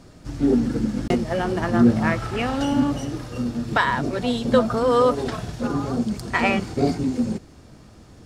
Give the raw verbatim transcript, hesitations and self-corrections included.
Dan alam na alam ni Art yung paborito ko. Kain.